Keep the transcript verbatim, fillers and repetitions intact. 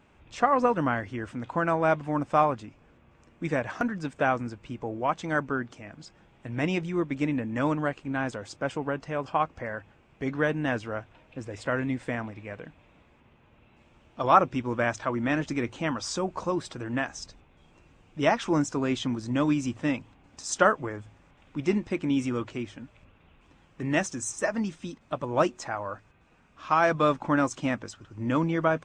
Charles Eldermeyer here from the Cornell Lab of Ornithology. We've had hundreds of thousands of people watching our bird cams, and many of you are beginning to know and recognize our special red-tailed hawk pair, Big Red and Ezra, as they start a new family together. A lot of people have asked how we managed to get a camera so close to their nest. The actual installation was no easy thing. To start with, we didn't pick an easy location. The nest is seventy feet up a light tower, high above Cornell's campus with no nearby